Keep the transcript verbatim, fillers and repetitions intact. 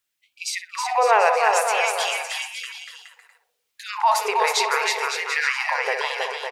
Compongono la dinastia Qing, composti principalmente di contadini.